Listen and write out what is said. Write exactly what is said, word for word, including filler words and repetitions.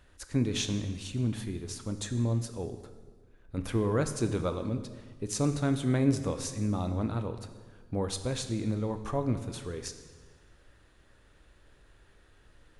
its condition in the human fetus when two months old, and through arrested development, it sometimes remains thus in man when adult, more especially in the lower prognathous race.